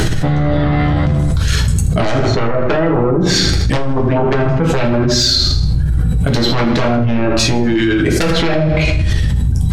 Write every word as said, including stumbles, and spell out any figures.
Uh, so what that was, and we'll be back for performance. I just went down here to the effects rack,